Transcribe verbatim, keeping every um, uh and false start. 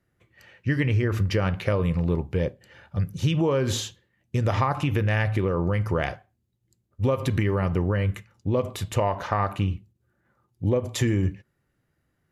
You're going to hear from John Kelly in a little bit. Um, he was, in the hockey vernacular, a rink rat. Loved to be around the rink, loved to talk hockey, loved to